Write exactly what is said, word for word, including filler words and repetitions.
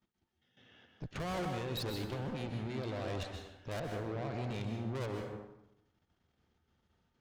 The problem is that they don't even realize that they're walking a new road.